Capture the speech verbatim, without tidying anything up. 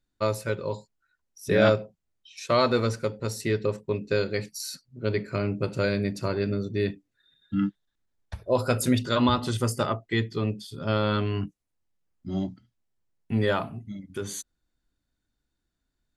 war es halt auch Ja, sehr schade, was gerade passiert aufgrund der rechtsradikalen Partei in Italien. Also die hm, auch gerade ziemlich dramatisch, was da abgeht. Und ähm, ja. ja, das